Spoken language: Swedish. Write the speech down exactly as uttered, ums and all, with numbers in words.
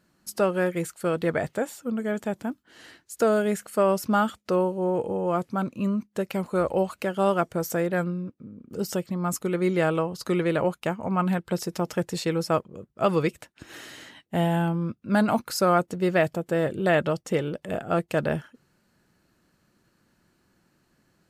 Större risk för diabetes under graviditeten. Större risk för smärtor och, och att man inte kanske orkar röra på sig i den utsträckning man skulle vilja eller skulle vilja orka om man helt plötsligt har trettio kilos övervikt. Um, men också att vi vet att det leder till ökade